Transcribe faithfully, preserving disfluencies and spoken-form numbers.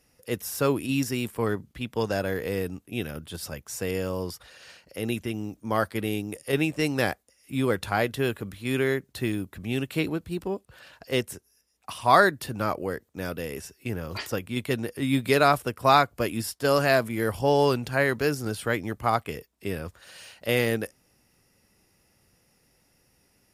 It's so easy for people that are in, you know, just like sales, anything, marketing, anything that you are tied to a computer to communicate with people. It's hard to not work nowadays. You know, it's like you can, you get off the clock, but you still have your whole entire business right in your pocket, you know, and